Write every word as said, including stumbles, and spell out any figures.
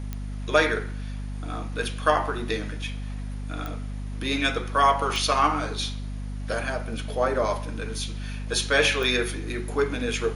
later. Uh, that's property damage. Uh, being of the proper size, that happens quite often. That it's, especially if the equipment is repaired.